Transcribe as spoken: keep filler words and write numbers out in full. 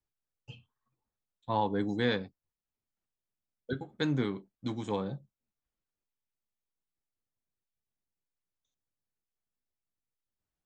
아, 외국에, 외국 밴드 누구 좋아해?